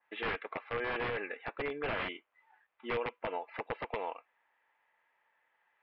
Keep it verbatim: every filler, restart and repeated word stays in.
じゅうとかそういうレベルでひゃくにんぐらいヨーロッパのそこそこの